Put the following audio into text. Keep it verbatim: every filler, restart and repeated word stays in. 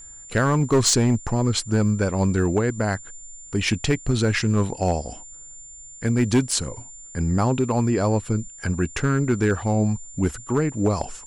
Karam Gosain promised them that on their way back, they should take possession of all. And they did so, and mounted on the elephant and returned to their home with great wealth.